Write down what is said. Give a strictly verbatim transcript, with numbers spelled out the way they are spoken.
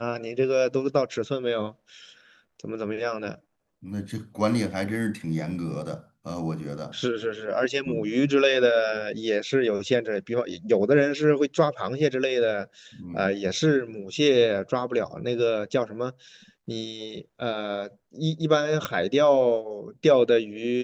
啊，你这个都到尺寸没有？怎么怎么样的？那这管理还真是挺严格的，呃，我觉得。是是是，而且母嗯鱼之类的也是有限制，比方有的人是会抓螃蟹之类的，呃，嗯也是母蟹抓不了，那个叫什么？你呃一一般海钓钓的鱼